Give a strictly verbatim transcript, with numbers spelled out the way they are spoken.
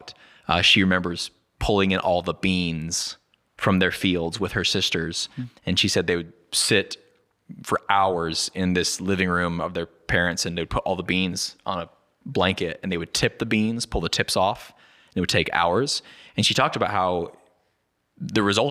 Uh, she remembers pulling in all the beans from their fields with her sisters. Mm. And she said they would sit for hours in this living room of their parents, and they would put all the beans on a blanket, and they would tip the beans, pull the tips off, and it would take hours. And she talked about how the result